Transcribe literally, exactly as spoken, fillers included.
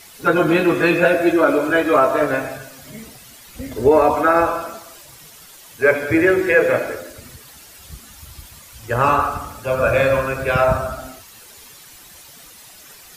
इसका जो मेन उद्देश्य है कि जो अलुमनाई जो आते हैं वो अपना जो एक्सपीरियंस शेयर करते हैं, यहाँ जब रहे उन्होंने क्या